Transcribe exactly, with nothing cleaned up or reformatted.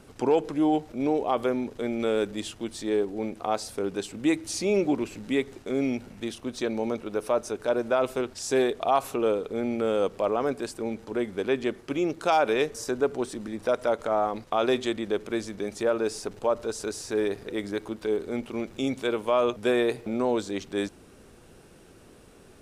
propriu nu avem în discuție un astfel de subiect. Singurul subiect în discuție în momentul de față, care de altfel se află în Parlament, este un proiect de lege prin care se dă posibilitatea ca alegerile prezidențiale să poată să se execute într-un interval de nouăzeci de zile.